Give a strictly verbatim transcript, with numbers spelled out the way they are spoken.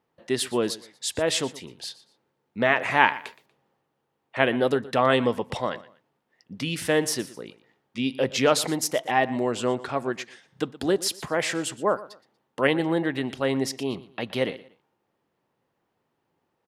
this was special teams. Matt Hack had another dime of a punt. Defensively, the adjustments to add more zone coverage, the blitz pressures worked. Brandon Linder didn't play in this game. I get it.